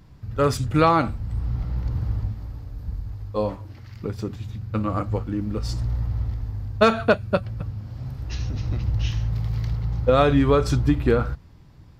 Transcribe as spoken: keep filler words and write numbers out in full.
Das ist ein Plan. So, vielleicht sollte ich die Kanne einfach leben lassen. Ja, die war zu dick, ja.